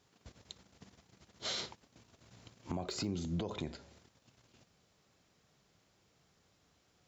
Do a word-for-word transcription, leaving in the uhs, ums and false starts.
максим сдохнет